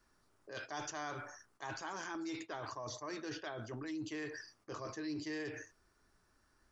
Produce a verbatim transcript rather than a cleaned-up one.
قطر قطر هم یک درخواست هایی داشت، در جمله اینکه به خاطر اینکه